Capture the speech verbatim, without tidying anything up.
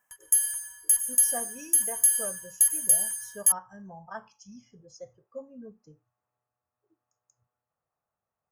Toute sa vie, Berthold Spuler sera un membre actif de cette communauté.